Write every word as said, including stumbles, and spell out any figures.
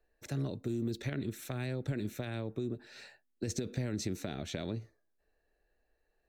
We've done a lot of boomers, parenting fail, parenting fail, boomer. Let's do a parenting fail, shall we?